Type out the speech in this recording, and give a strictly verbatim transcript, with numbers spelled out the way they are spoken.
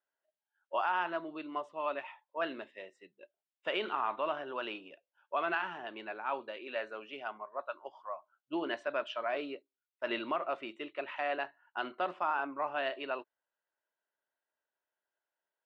وأعلم بالمصالح والمفاسد، فإن أعضلها الولي ومنعها من العودة إلى زوجها مرة أخرى دون سبب شرعي، فللمرأة في تلك الحالة أن ترفع أمرها إلى